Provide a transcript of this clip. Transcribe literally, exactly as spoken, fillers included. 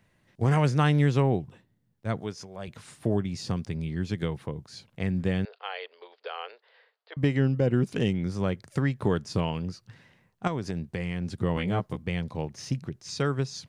when I was nine years old. That was like forty-something years ago, folks. And then I moved on to bigger and better things, like three-chord songs. I was in bands growing up, a band called Secret Service.